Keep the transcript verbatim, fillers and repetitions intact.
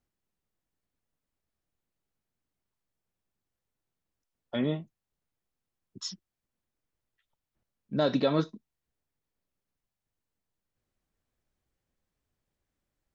A mí me- no, digamos,